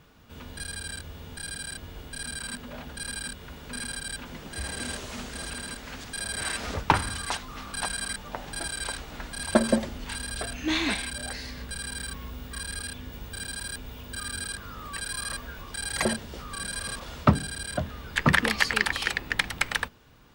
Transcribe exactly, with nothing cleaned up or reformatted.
Message.